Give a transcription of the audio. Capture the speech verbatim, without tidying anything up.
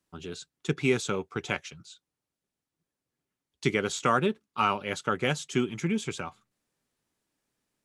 challenges to P S O protections. To get us started, I'll ask our guest to introduce herself.